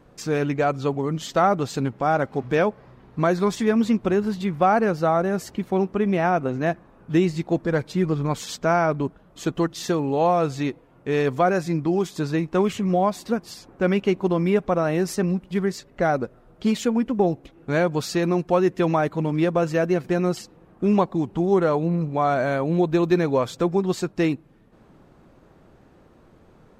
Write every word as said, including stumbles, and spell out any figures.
ligadas ao governo do estado, a Sanepar, a Copel, mas nós tivemos empresas de várias áreas que foram premiadas, né? Desde cooperativas do nosso estado, setor de celulose, eh, várias indústrias. Então isso mostra também que a economia paranaense é muito diversificada, que isso é muito bom, né? Você não pode ter uma economia baseada em apenas uma cultura, uma, um modelo de negócio. Então quando você tem